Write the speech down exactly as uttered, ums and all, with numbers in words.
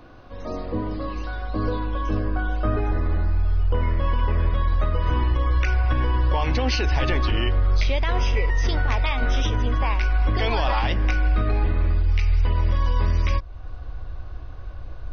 广州市财政局学党史庆华蛋知识竞赛，跟我来。